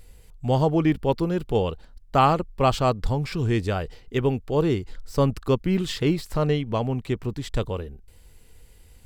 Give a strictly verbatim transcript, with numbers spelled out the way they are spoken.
মহাবলীর পতনের পর তাঁর প্রাসাদ ধ্বংস হয়ে যায় এবং পরে সন্ত কপিল সেই স্থানেই বামনকে প্রতিষ্ঠা করেন।